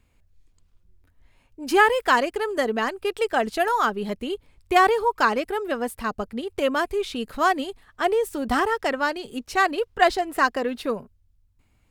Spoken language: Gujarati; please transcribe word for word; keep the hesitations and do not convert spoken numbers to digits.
જ્યારે કાર્યક્રમ દરમિયાન કેટલીક અડચણો આવી હતી ત્યારે હું કાર્યક્રમ વ્યવસ્થાપકની તેમાંથી શીખવાની અને સુધારા કરવાની ઇચ્છાની પ્રશંસા કરું છું.